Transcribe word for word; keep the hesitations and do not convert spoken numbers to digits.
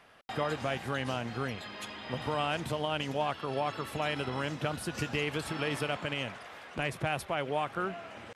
Guarded by Draymond Green. LeBron to Lonnie Walker. Walker flying to the rim, dumps it to Davis, who lays it up and in. Nice pass by Walker.